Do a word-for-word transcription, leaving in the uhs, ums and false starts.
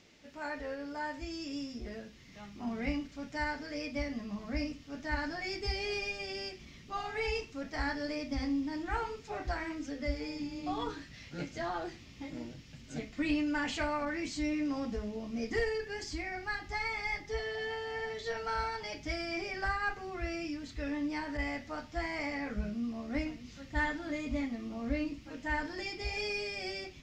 La vie, mon ring for taddly den, mon ring for taddly day, mon ring for taddly den, and rum four times a day. Oh, c'est pris ma charrue sur mon dos, mes deux bœufs sur ma tête, je m'en étais labouré jusqu'il n'y avait pas terre. Mon ring for taddly den, mon ring for taddly day.